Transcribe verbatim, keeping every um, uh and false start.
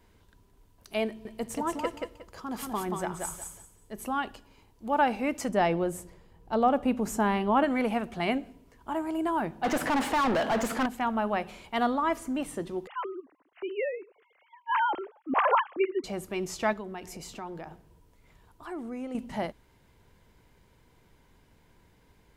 And it's, it's like, like it, it kind of finds, finds us. us. It's like what I heard today was a lot of people saying, oh, I didn't really have a plan. I don't really know. I just kind of found it. I just kind of found my way. And a life's message will come to you. Um, my life's message has been struggle makes you stronger. I really pick